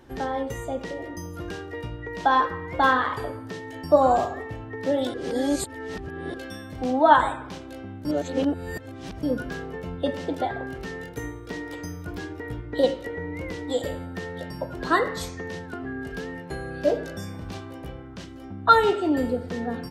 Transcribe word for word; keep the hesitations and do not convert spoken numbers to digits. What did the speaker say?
Five seconds. Five, five, four, three, one. You hit the bell. Hit, yeah, punch, hit, or you can use your finger.